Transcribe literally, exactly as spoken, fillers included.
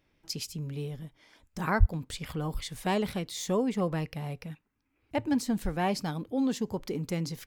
stimuleren. Daar komt psychologische veiligheid sowieso bij kijken. Edmondson verwijst naar een onderzoek op de intensive